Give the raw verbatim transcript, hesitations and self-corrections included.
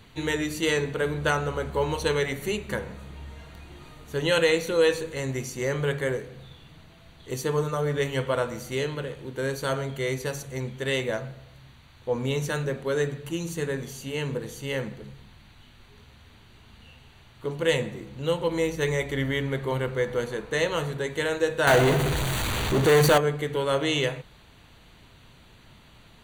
me diciendo, preguntándome cómo se verifican. Señores, eso es en diciembre, que ese bono navideño para diciembre. Ustedes saben que esas entregas comienzan después del quince de diciembre siempre. ¿Comprende? No comiencen a escribirme con respecto a ese tema. Si ustedes quieren detalles, ustedes saben que todavía